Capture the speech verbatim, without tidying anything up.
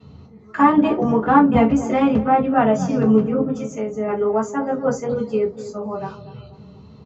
kandi umugambi Abisirayeli bari barashyiriwe mu gihugu cy'isezerano wasaga rwose n'ugiye gusohora.